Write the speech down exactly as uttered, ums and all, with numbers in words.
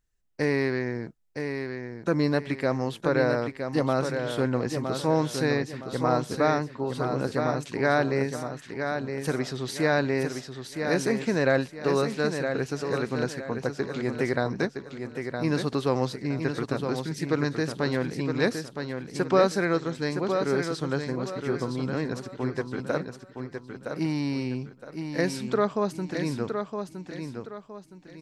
Eh, eh, También aplicamos también para aplicamos llamadas incluso para del llamadas incluso del novecientos once, llamadas de novecientos once, bancos, llamadas algunas de llamadas bancos, algunas legales, llamadas legales, servicios sociales. servicios Es en sociales. general Es todas en las general empresas que- todas con las las que empresas contacta el con cliente las que grande, contacta el cliente y grande nosotros vamos y nosotros interpretando. Es vamos principalmente interpretando. Es español e principalmente inglés. español e Se puede inglés. hacer en otras Se lenguas, puede pero hacer en esas son otras las lenguas lenguas, que pero yo esas son domino las y las lenguas que que puedo yo domino y interpretar. las que puedo interpretar. Y es un Y, trabajo bastante y es un lindo. trabajo bastante lindo.